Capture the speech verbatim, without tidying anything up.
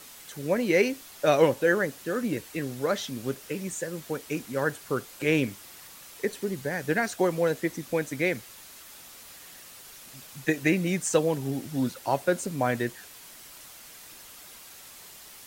twenty-eighth, uh, oh, they're ranked thirtieth in rushing with eighty-seven point eight yards per game. It's really bad. They're not scoring more than fifty points a game. They, they need someone who who's offensive minded.